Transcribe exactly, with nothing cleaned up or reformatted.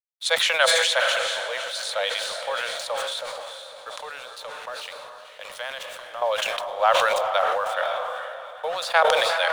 Section after section of the labor societies reported itself assembled, reported itself marching, and vanished from knowledge into the labyrinth of that warfare. What was happening there?